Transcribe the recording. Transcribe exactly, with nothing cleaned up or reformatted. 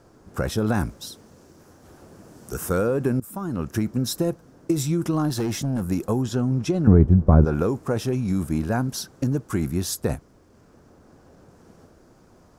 pressure lamps. The third and final treatment step is utilization of the ozone generated by the low-pressure U V lamps in the previous step.